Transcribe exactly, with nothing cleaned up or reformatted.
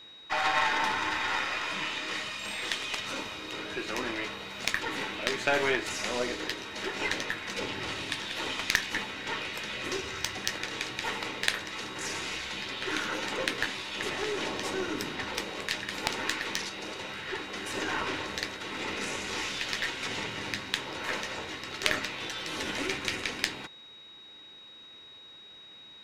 It's owning me. Why are you sideways? I don't like it.